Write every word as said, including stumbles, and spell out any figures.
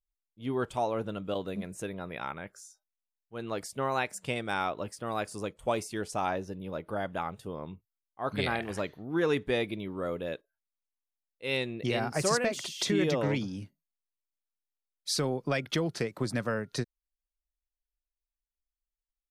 you were taller than a building and sitting on the Onyx. When like Snorlax came out, like Snorlax was like twice your size and you like grabbed onto him. Arcanine yeah. was like really big and you rode it. In yeah, in I Sword suspect and Shield, to a degree. So like Joltik was never to